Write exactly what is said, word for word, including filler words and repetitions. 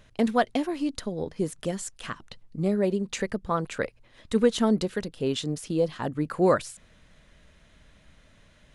And whatever he told, his guests capped, narrating trick upon trick, to which on different occasions he had had recourse.